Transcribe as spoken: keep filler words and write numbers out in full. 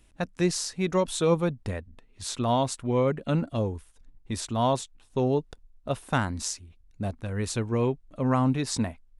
At this he drops over dead, his last word an oath, his last thought a fancy that there is a rope around his neck.